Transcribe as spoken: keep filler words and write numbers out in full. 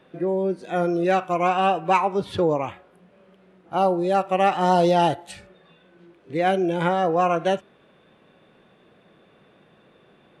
يجوز أن يقرأ بعض السورة أو يقرأ آيات لأنها وردت